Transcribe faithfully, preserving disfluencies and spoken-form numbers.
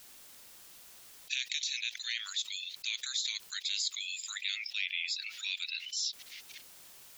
Peck attended grammar school, Doctor Stockbridge's School for Young Ladies in Providence.